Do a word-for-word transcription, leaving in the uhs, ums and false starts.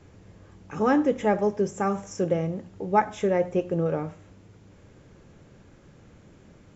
I want to travel to South Sudan what should I take note of